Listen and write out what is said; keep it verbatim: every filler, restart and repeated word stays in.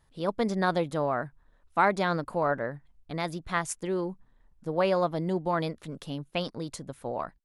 He opened another door, far down the corridor, and as he passed through, the wail of a newborn infant came faintly to the fore.